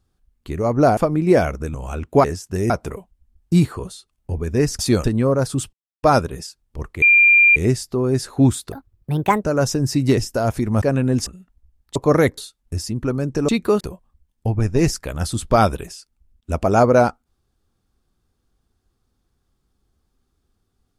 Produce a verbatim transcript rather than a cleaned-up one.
Quiero hablar familiar de lo al cual es de teatro. Hijos, obedezcan, Señor, a sus padres, porque esto es justo. Me encanta la sencillez. Esta afirmación en el correcto es simplemente lo chicos, obedezcan a sus padres. La palabra